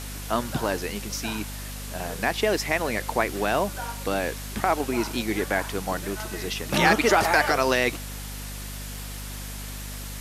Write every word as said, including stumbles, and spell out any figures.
unpleasant. You can see uh, Nachiel is handling it quite well, but probably is eager to get back to a more neutral position. Gabby drops back on a leg.